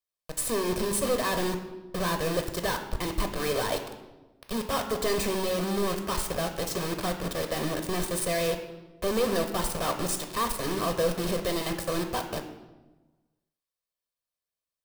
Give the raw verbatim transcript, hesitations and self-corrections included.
soon considered Adam rather lifted up and peppery-like. He thought the gentry made more fuss about this young carpenter than was necessary. They made no fuss about Mister Casson, although he had been an excellent butler.